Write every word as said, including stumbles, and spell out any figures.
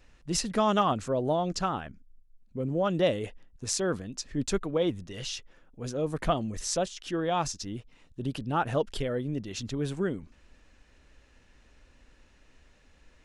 This had gone on for a long time, when one day the servant who took away the dish was overcome with such curiosity that he could not help carrying the dish into his room.